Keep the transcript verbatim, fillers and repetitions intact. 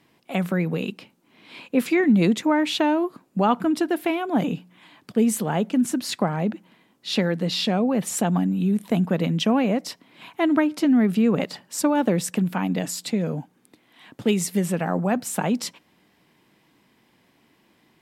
every week. If you're new to our show, welcome to the family. Please like and subscribe, share this show with someone you think would enjoy it, and rate and review it so others can find us too. Please visit our website